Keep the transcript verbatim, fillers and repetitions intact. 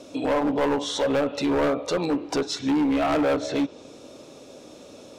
وأفضل الصلاة وأتم التسليم على سيدنا